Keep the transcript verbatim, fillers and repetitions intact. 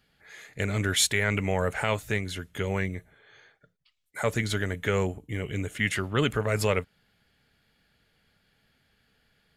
and understand more of how things are going, how things are going to go, you know, in the future, really provides a lot of